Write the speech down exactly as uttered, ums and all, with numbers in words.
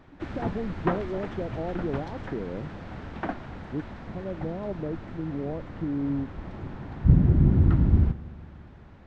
The Cowboys don't want that audio out there, which kind of now makes me want to